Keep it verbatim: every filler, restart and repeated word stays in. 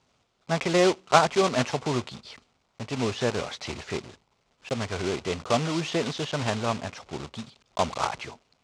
Man kan lave radio om antropologi, men det modsatte er også tilfældet, som man kan høre i den kommende udsendelse, som handler om antropologi om radio.